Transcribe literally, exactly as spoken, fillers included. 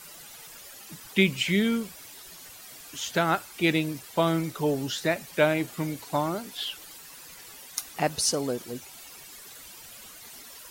Did you start getting phone calls that day from clients? Absolutely.